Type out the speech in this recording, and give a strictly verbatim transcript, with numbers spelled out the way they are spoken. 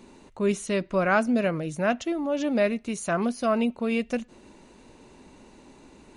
koji se po razmerama i značaju može meriti samo sa onim koji je trčao